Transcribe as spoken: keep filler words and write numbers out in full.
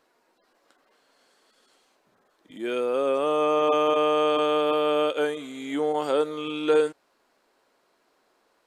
يا أيها الذين